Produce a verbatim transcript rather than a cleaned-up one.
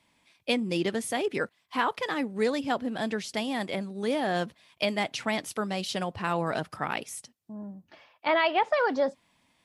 in need of a Savior? How can I really help him understand and live in that transformational power of Christ? And I guess I would just